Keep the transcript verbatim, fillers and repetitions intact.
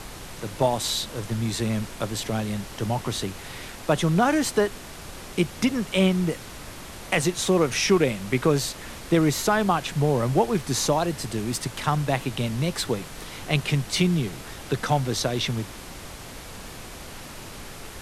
the boss of the Museum of Australian Democracy. But you'll notice that it didn't end as it sort of should end, because there is so much more. And what we've decided to do is to come back again next week and continue the conversation with